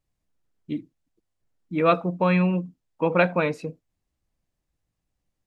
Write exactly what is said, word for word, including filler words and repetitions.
E, e eu acompanho com frequência.